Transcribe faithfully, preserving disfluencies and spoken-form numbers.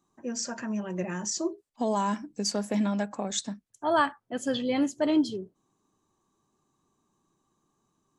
eu sou a Camila Grasso. Olá, eu sou a Fernanda Costa. Olá, eu sou a Juliana Sparandil.